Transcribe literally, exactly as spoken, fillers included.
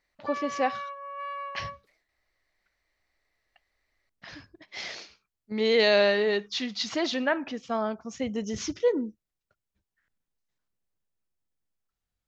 Professeur. Mais euh, tu, tu sais, jeune homme, que c'est un conseil de discipline.